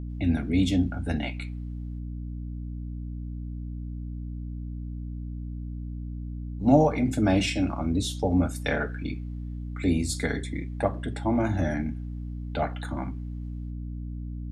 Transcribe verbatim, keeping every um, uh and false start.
in the region of the neck. For more information on this form of therapy, please go to d r tom ahern dot com.